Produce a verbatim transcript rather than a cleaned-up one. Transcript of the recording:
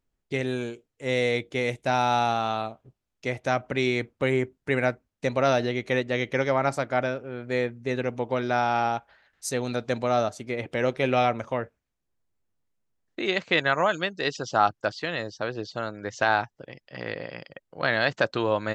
que, el, eh, que esta, que esta pri- pri- primera temporada, ya que, cre- ya que creo que van a sacar eh, de, dentro de poco la segunda temporada, así que espero que lo hagan mejor. Sí, es que normalmente esas adaptaciones a veces son un desastre. Eh, bueno, esta estuvo